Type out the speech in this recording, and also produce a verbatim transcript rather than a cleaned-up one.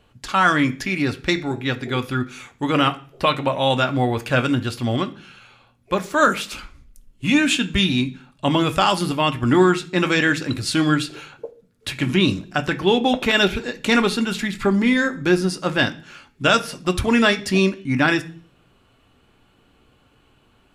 tiring, tedious paperwork you have to go through. We're going to talk about all that more with Kevin in just a moment. But first, you should be among the thousands of entrepreneurs, innovators, and consumers to convene at the Global Cannabis, Cannabis Industry's premier business event. That's the twenty nineteen United